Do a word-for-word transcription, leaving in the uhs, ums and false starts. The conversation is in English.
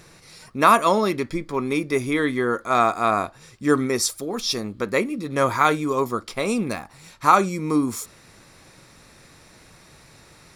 Not only do people need to hear your uh, uh, your misfortune, but they need to know how you overcame that, how you move